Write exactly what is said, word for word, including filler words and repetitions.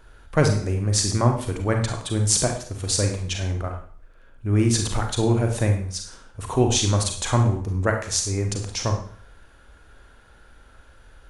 Presently Missus Mumford went up to inspect the forsaken chamber. Louise had packed all her things. Of course she must have tumbled them recklessly into the trunk.